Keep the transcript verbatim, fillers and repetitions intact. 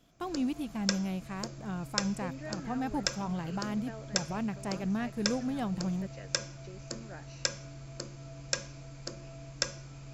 ต้องมีวิธีการยังไงคะฟังจากพ่อแม่ผู้ปกครองหลายบ้านที่แบบว่าหนักใจกันมากคือลูกไม่ยอมทำอย่างนี้